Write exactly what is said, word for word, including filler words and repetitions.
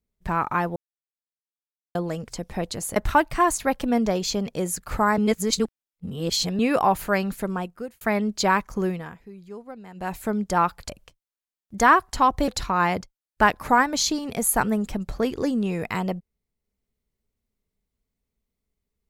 I will a link to purchase. A podcast recommendation is Crime new offering from my good friend Jack Luna, who you'll remember from Dark Tick. Dark topic tired, but Crime Machine is something completely new and a